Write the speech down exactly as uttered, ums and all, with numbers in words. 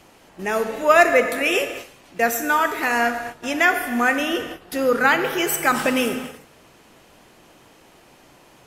Now poor Vetri does not have enough money to run his company.